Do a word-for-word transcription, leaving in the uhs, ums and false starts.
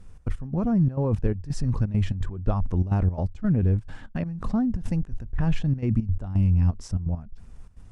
but from what I know of their disinclination to adopt the latter alternative, I am inclined to think that the passion may be dying out somewhat.